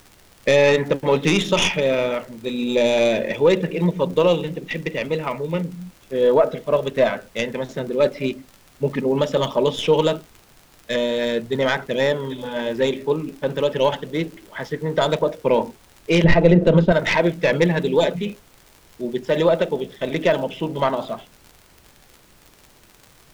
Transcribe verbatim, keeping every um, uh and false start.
آه، انت ما قلتليش صح يا احمد، ال- آه، هوايتك ايه المفضله اللي انت بتحب تعملها عموما في وقت الفراغ بتاعك؟ يعني انت مثلا دلوقتي ممكن نقول مثلا خلصت شغلك، آه، الدنيا معاك تمام، آه، زي الفل، فانت دلوقتي روحت البيت وحسيت ان انت عندك وقت فراغ. ايه الحاجه اللي انت مثلا حابب تعملها دلوقتي وبتسلي وقتك وبتخليك يعني مبسوط بمعنى اصح؟